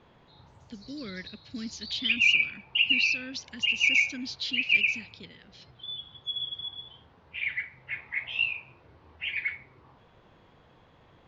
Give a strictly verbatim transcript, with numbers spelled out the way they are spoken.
The board appoints a chancellor, who serves as the system's chief executive.